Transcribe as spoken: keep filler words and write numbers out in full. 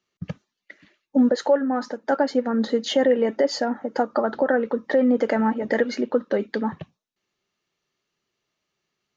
Umbes kolm aastat tagasi vandusid Cheryl ja Tessa, et hakkavad korralikult trenni tegema ja tervislikult toituma.